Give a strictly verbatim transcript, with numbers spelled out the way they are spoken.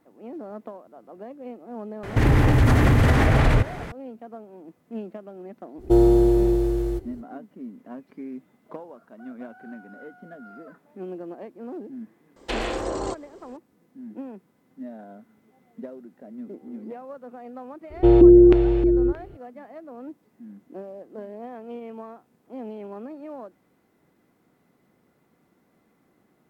Yun to to to cái cái ổn này. Ui cho tầng, ui cho tầng này tổng. Nhưng mà aki aki có và cả nhau ya cái này cái này chứ này gì? Nhưng cái này chứ nó. Có đấy tổng. Ừ. Yeah. Jauh được cả nhau. Jauh được cả nhau thế. Có đấy mà cái đó nói chỉ có cho em thôi. Ờ ờ nghe mà nghe mà nó nhiều.